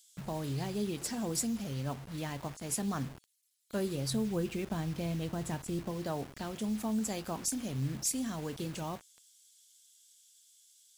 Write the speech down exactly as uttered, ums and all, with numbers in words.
播而家係一月七號星期六，以下係國際新聞。據耶穌會主辦嘅美國雜誌報道，教宗方濟各星期五私下會見咗